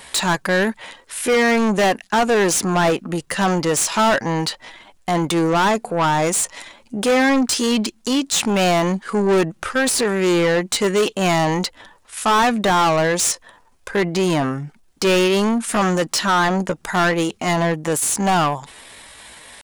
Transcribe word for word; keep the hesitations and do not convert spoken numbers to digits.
Tucker, fearing that others might become disheartened and do likewise, guaranteed each man who would persevere to the end five dollars per diem, dating from the time the party entered the snow.